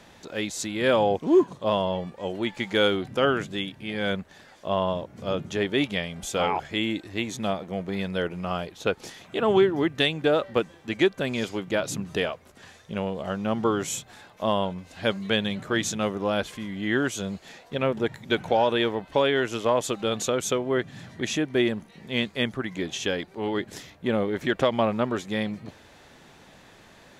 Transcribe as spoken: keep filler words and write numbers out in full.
A C L um, a week ago Thursday in uh, a J V game, so wow. he he's not going to be in there tonight. So, you know, we're we're dinged up, but the good thing is we've got some depth. You know, our numbers um, have been increasing over the last few years, and you know the the quality of our players has also done so. So we we should be in, in in pretty good shape. We, you know, if you're talking about a numbers game.